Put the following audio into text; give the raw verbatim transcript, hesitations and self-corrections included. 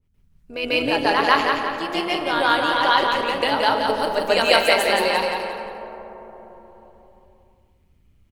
ਮੈਨੂੰ ਲੱਗਦਾ ਹੈ ਕਿ ਮੈਂ ਪੁਰਾਣੀ ਕਾਰ ਖਰੀਦਣ ਦਾ ਬਹੁਤ ਵਧੀਆ ਫੈਸਲਾ ਲਿਆ ਹੈ।